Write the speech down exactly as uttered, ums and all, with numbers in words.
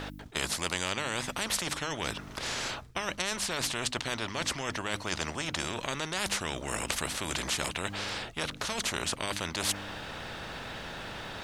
It's Living on Earth. I'm Steve Curwood. Our ancestors depended much more directly than we do on the natural world for food and shelter, yet cultures often dis-